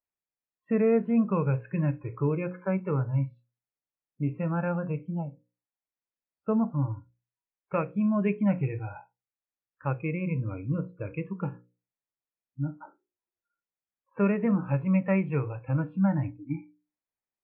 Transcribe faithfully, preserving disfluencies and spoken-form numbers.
スレー人口が少なくて攻略サイトはないし、見せマラはできない。そもそも、課金もできなければ、かけれるのは命だけとか。ま、それでも始めた以上は楽しまないとね。